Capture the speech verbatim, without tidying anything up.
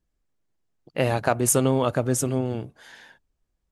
É, a cabeça não, a cabeça não.